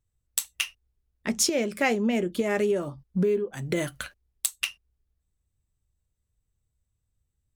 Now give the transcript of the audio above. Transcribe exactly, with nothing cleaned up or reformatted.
Acel ka imedo ki aryo bedo adek.